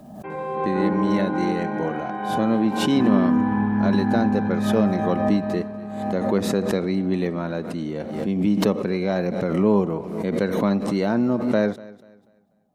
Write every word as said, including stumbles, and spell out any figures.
Epidemia di Ebola. Sono vicino alle tante persone colpite da questa terribile malattia. Vi invito a pregare per loro e per quanti hanno perso